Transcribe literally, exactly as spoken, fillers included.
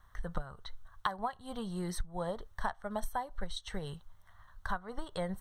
the boat. I want you to use wood cut from a cypress tree. Cover the ends